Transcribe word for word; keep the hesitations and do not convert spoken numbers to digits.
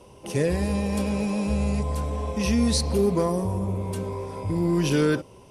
Quai jusqu'au banc où je